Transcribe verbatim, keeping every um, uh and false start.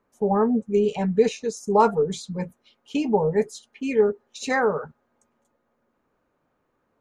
formed The Ambitious Lovers with keyboardist Peter Scherer.